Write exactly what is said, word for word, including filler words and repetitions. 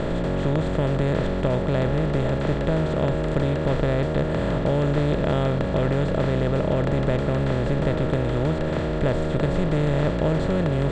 choose from their stock library. They have the tons of free copyright, all the uh, audios available, or the background music that you can use. Plus you can see they have also a new